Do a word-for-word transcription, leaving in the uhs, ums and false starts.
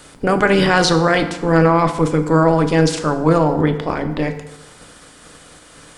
"Nobody has a right to run off with a girl against her will," replied Dick.